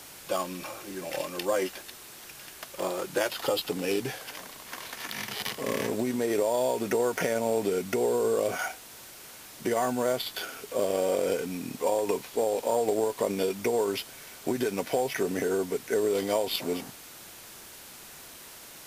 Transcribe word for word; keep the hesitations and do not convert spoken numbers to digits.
down, you know, on the right. Uh, that's custom made. Uh, we made all the door panel, the door, uh, the armrest, uh, and all the all, all the work on the doors. We didn't upholster them here, but everything else was